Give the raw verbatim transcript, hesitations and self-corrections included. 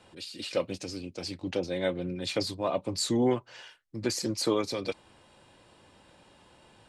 Ich ich glaube nicht, dass ich dass ich guter Sänger bin. Ich versuche mal ab und zu 'n bisschen zu zu unter